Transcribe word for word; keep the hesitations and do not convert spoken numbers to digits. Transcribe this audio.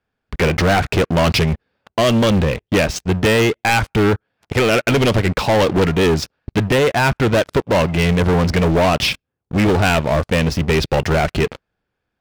We got a draft kit launching on Monday. Yes, the day after, I don't even know if I can call it what it is. The day after that football game everyone's going to watch, we will have our fantasy baseball draft kit